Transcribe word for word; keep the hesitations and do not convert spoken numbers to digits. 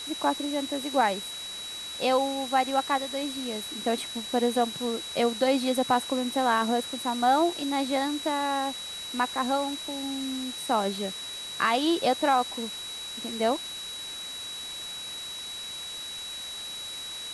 e quatro jantas iguais. Eu vario a cada dois dias. Então, tipo, por exemplo, eu dois dias eu passo comendo, sei lá, arroz com salmão e na janta macarrão com soja. Aí eu troco, entendeu?